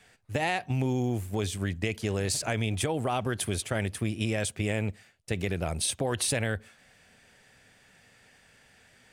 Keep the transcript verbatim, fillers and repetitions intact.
That move was ridiculous. I mean, Joe Roberts was trying to tweet E S P N to get it on SportsCenter.